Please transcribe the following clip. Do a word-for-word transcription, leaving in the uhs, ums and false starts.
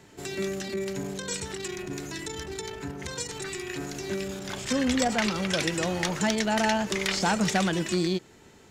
Tung ya da mang bari long hai bara sa sa maluti